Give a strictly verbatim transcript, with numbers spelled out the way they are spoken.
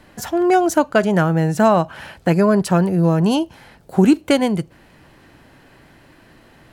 성명서까지 나오면서 나경원 전 의원이 고립되는 듯